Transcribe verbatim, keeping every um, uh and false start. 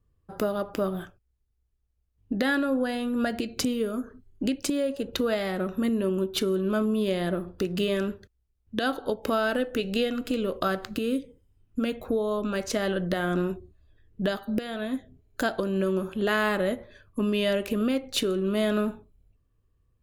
apokapoka dano weng ma gitiyo gitye ki twero me nongo cul ma myero pi gin dok opore pi gin ki luotgi me kwo macalo dano dok bene ka onongo lare omyero kimed cul meno.